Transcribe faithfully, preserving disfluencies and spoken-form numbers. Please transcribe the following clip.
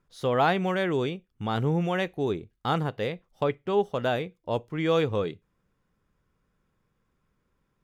চৰাই মৰে ৰৈ মানুহ মৰে কৈ আনহাতে সত্যও সদায় অপ্ৰিয়ই হয়